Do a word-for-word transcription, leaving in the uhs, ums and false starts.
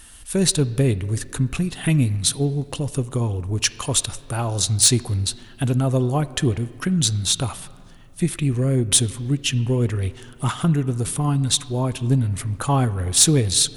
First a bed with complete hangings, all cloth of gold, which cost a thousand sequins, and another like to it of crimson stuff, fifty robes of rich embroidery, a hundred of the finest white linen from Cairo, Suez,